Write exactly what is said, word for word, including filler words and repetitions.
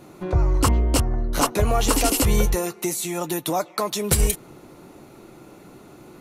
Rappelle-moi juste la suite, t'es sûr de toi quand tu me dis